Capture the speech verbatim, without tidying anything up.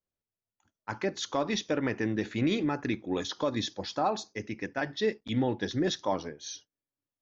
Aquests codis permeten definir matrícules, codis postals, etiquetatge i moltes més coses.